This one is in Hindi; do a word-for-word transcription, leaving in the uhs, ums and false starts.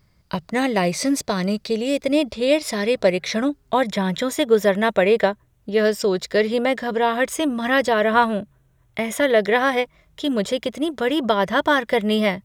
अपना लाइसेंस पाने के लिए इतने ढेर सारे परीक्षणों और जाँचों से गुजरना पड़ेगा, यह सोचकर ही मैं घबराहट से मरा जा रहा हूँ। ऐसा लग रहा है कि मुझे कितनी बड़ी बाधा पार करनी है।